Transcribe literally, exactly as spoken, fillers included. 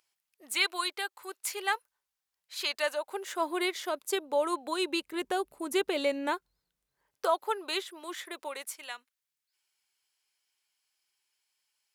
যে বইটা খুঁজছিলাম সেটা যখন শহরের সবচেয়ে বড় বই বিক্রেতাও খুঁজে পেলেন না, তখন বেশ মুষড়ে পড়েছিলাম।